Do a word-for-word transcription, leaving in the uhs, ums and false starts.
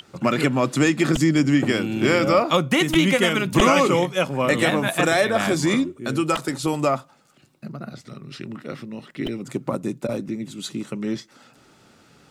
Maar ik heb hem al twee keer gezien dit weekend. Mm. Ja, toch? Oh, dit, dit weekend, weekend hebben we hem twee keer. Echt waar. Ik heb hem vrijdag gezien. En toen dacht ik zondag... Ja, maar nou, misschien moet ik even nog een keer... Want ik heb een paar detaildingetjes misschien gemist.